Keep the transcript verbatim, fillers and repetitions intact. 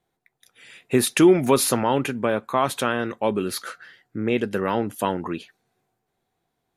His tomb was surmounted by a cast-iron obelisk made at the Round Foundry.